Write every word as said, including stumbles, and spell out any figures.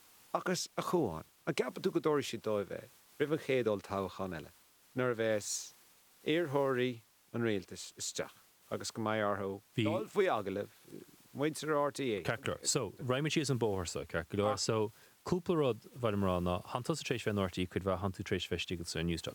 Agus a chuáin, a gapatú go dóir si dóibh, ribh chéadol tábhachan eile. Nar bheits éarthirí an réaltas isteach, agus go maiid arthó. Dál faoi agalibh, muintir R T A. Caclar. So, Raimid is an bóthirsa, Caclar. So, cúpla rud bhaid am rána, hantas a tréis bheith R T A, chud bheith hantu tréis bheith stígal sa newstalk.